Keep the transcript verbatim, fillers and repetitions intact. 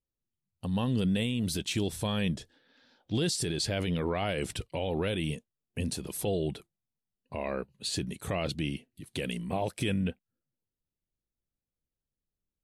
among the names that you'll find listed as having arrived already into the fold are Sidney Crosby, Evgeny Malkin,